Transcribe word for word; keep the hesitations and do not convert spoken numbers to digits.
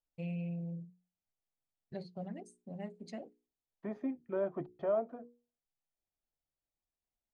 Eh, ¿Los Conoces? ¿Los has escuchado? Sí, sí, lo he escuchado antes.